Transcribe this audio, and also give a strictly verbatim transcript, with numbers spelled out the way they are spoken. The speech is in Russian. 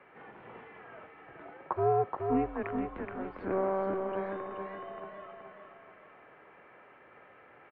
Как вымерли динозавры?